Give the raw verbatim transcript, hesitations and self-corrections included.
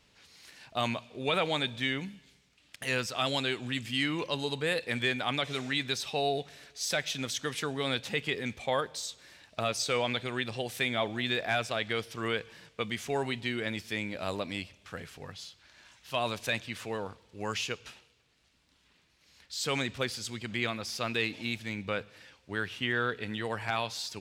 Um, what I want to do is I want to review a little bit, and then I'm not going to read this whole section of Scripture. We're going to take it in parts. Uh, so I'm not going to read the whole thing. I'll read it as I go through it. But before we do anything, uh, let me pray for us. Father, thank you for worship. So many places we could be on a Sunday evening, but we're here in your house to